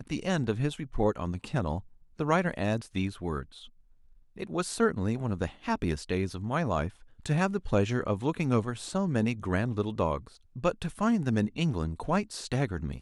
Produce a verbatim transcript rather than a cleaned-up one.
At the end of his report on the kennel, the writer adds these words: "It was certainly one of the happiest days of my life to have the pleasure of looking over so many grand little dogs, but to find them in England quite staggered me.